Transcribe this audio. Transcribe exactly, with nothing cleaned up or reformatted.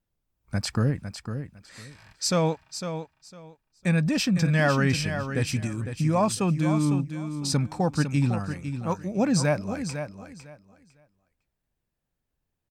That's great. That's great. That's great. So, so, so, in addition to narration, narration that you do, that you, you also do, also do some corporate some e-learning. e-learning. Oh, what is that like? What is that like?